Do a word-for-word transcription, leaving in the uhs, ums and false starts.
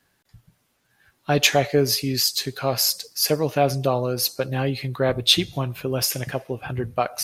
Eye trackers used to cost several thousand dollars, but now you can grab a cheap one for less than a couple of hundred bucks.